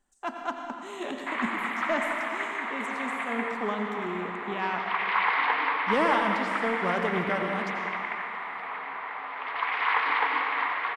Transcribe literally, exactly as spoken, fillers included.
it's just, it's just so clunky. Yeah. Yeah, I'm just so glad that we've got it.